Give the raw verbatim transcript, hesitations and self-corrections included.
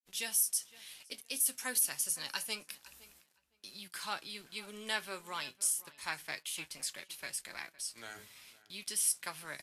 just it, it's a process, isn't it? I think you can't you you never write the perfect shooting script first go out. No. You discover it